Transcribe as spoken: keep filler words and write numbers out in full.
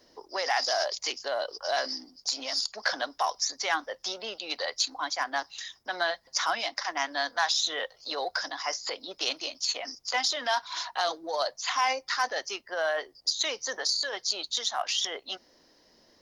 未来的这个嗯几年不可能保持这样的低利率的情况下呢，那么长远看来呢，那是有可能还省一点点钱。但是呢，呃，我猜它的这个税制的设计至少是应